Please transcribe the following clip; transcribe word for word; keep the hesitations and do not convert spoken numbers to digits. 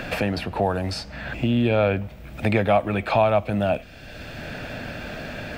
famous recordings. He, uh, I think I got really caught up in that